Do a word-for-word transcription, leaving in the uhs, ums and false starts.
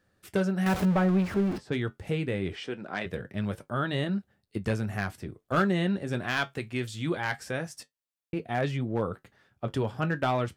It doesn't happen bi-weekly, so your payday shouldn't either. And with EarnIn, it doesn't have to. EarnIn is an app that gives you access to pay as you work up to one hundred dollars